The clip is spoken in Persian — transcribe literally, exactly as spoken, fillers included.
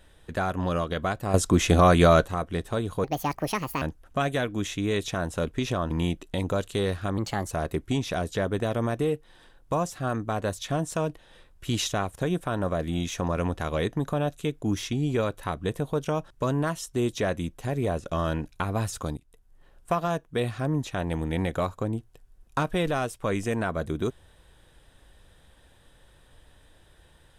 در مراقبت از گوشی‌ها یا تبلت‌های خود بسیار کوشا هستند و اگر گوشی چند سال پیش آن نید انگار که همین چند ساعت پیش از جعبه در آمده، باز هم بعد از چند سال پیشرفت‌های فناوری شما را متقاعد می‌کند که گوشی یا تبلت خود را با نسل جدیدتری از آن عوض کنید. فقط به همین چند نمونه نگاه کنید. اپل از پاییز نود و دو